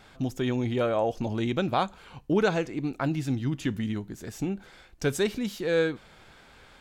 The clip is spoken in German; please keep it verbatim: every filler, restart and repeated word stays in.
muss der Junge hier ja auch noch leben, wa? Oder halt eben an diesem YouTube-Video gesessen. Tatsächlich, äh,